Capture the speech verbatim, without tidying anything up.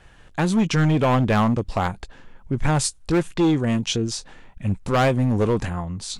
As we journeyed on down the Platte, we passed thrifty ranches and thriving little towns.